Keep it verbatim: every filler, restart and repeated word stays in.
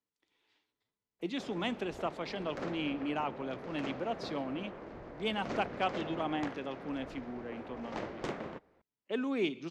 E Gesù, mentre sta facendo alcuni miracoli, alcune liberazioni, viene attaccato duramente da alcune figure intorno a lui. E lui